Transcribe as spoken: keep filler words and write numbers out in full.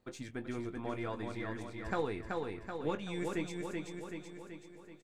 what she's been doing with the money all these years. Tell me, tell me, tell me. What do you think?